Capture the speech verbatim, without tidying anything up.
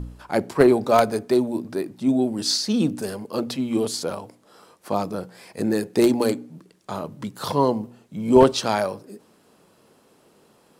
I pray, oh God, that they will, that you will receive them unto yourself, Father, and that they might uh, become your child